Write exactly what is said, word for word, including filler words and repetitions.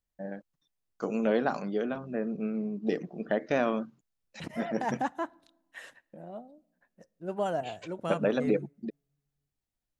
À, cũng nới lỏng dữ lắm nên điểm cũng khá cao. Đó, lúc đó là lúc mà Đấy là điểm, em